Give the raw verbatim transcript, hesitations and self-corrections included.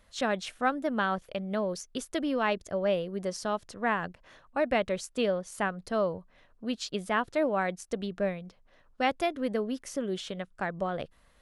Charge from the mouth and nose is to be wiped away with a soft rag, or better still, some tow, which is afterwards to be burned, wetted with a weak solution of carbolic.